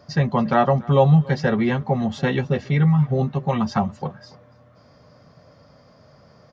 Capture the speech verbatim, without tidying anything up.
Se encontraron plomos que servían como sellos de firma junto con las ánforas.